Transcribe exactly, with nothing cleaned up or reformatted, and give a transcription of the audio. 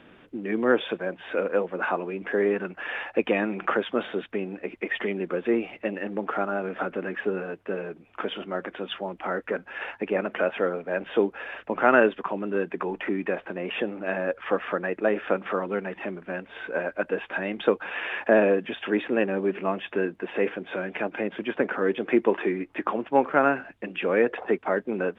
numerous events uh, over the Halloween period, and again Christmas has been e- extremely busy in, in Buncrana. We've had the likes of the, the Christmas markets at Swan Park, and again a plethora of events. So Buncrana is becoming the, the go-to destination uh, for, for nightlife and for other nighttime events uh, at this time. So uh, just recently now we've launched the, the Safe and Sound campaign, so just encouraging people to, to come to Buncrana, enjoy it, take part in the